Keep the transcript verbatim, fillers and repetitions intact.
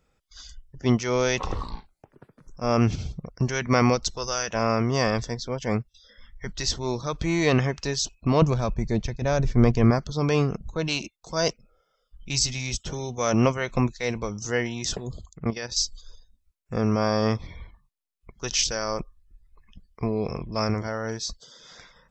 Hope you enjoyed. Um, enjoyed my mod spotlight. Um, yeah, thanks for watching. Hope this will help you, and hope this mod will help you. Go check it out if you're making a map or something. Quite e quite easy to use tool, but not very complicated, but very useful, I guess. And my glitched out line of arrows.